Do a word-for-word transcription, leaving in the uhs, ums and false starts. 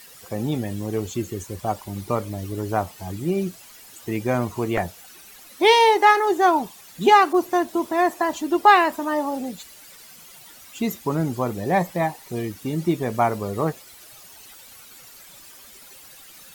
că nimeni nu reușise să facă un tort mai grozav ca ei, strigă înfuriat. E, dar nu zău! Ia gustă tu pe ăsta și după aia să mai vorbești! Și spunând vorbele astea, îl ținti pe Barbă Roșie